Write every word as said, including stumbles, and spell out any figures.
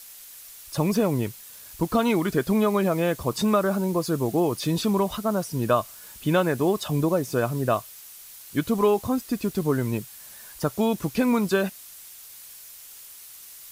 정세영님, 북한이 우리 대통령을 향해 거친 말을 하는 것을 보고 진심으로 화가 났습니다. 비난에도 정도가 있어야 합니다. 유튜브로 컨스티튜트 볼륨님, 자꾸 북핵 문제